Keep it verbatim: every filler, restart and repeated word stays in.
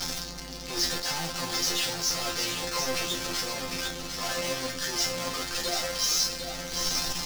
These photon compositions are being recorded and performed by an ever-increasing number of guitarists.